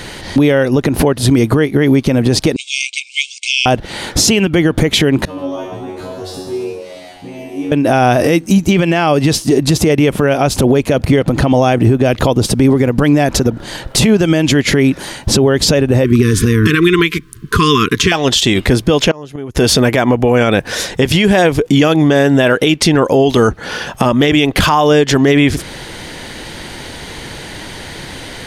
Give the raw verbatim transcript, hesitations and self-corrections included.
We are looking forward to, it's going to be a great, great weekend of just getting, getting God, seeing the bigger picture and coming alive and we call this to be. Man, even, uh, it, even now, just just the idea for us to wake up, gear up, and come alive to who God called us to be. We're going to bring that to the to the men's retreat. So we're excited to have you guys there. And I'm going to make a call out, a challenge to you, because Bill challenged me with this, and I got my boy on it. If you have young men that are eighteen or older, uh, maybe in college or maybe